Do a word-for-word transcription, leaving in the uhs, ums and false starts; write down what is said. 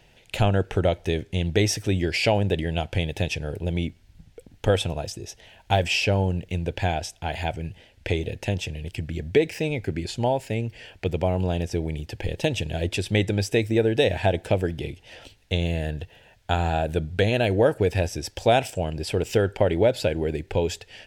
counterproductive, and basically you're showing that you're not paying attention. Or let me personalize this. I've shown in the past I haven't paid attention, and it could be a big thing, it could be a small thing, but the bottom line is that we need to pay attention. I just made the mistake the other day. I had a cover gig, and uh, the band I work with has this platform, this sort of third-party website where they post